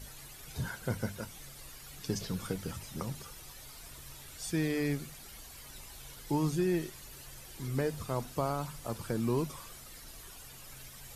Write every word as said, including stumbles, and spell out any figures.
Question très pertinente. C'est oser mettre un pas après l'autre